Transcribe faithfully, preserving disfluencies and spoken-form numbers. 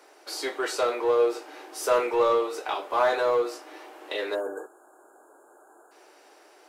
super sun glows, sun glows, albinos, and then